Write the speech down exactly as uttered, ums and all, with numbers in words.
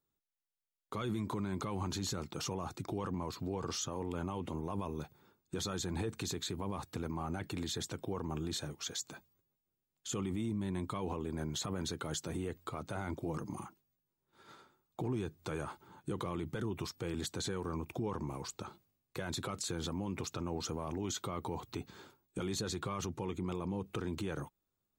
Kaivinkoneen kauhan sisältö solahti kuormausvuorossa olleen auton lavalle ja sai sen hetkiseksi vavahtelemaan äkillisestä kuorman lisäyksestä. Se oli viimeinen kauhallinen savensekaista hiekkaa tähän kuormaan. Kuljettaja, joka oli peruutuspeilistä seurannut kuormausta, käänsi katseensa montusta nousevaa luiskaa kohti ja lisäsi kaasupolkimella moottorin kierro.